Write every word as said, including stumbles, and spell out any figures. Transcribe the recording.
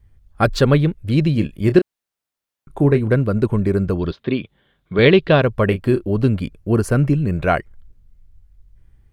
அச்சமயம் வீதியில் எதிர் கூடையுடன் வந்து கொண்டிருந்த ஒரு ஸ்திரீ வேளைக்காரப் படைக்கு ஒதுங்கி ஒரு சந்தில் நின்றாள்.